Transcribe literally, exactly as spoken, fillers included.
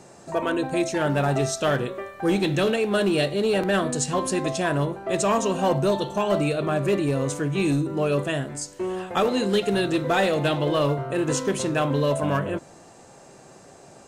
About my new Patreon that I just started, where you can donate money at any amount to help save the channel and to also help build the quality of my videos for you, loyal fans. I will leave a link in the bio down below, in the description down below from our